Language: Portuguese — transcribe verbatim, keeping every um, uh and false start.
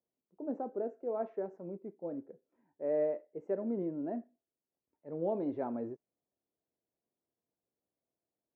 Vou começar por essa que eu acho essa muito icônica. É, esse era um menino, né? Era um homem já, mas